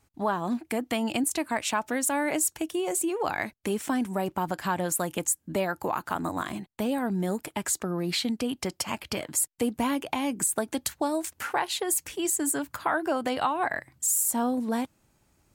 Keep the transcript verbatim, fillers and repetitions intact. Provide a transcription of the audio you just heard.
Well, good thing Instacart shoppers are as picky as you are. They find ripe avocados like it's their guac on the line. They are milk expiration date detectives. They bag eggs like the twelve precious pieces of cargo they are. So let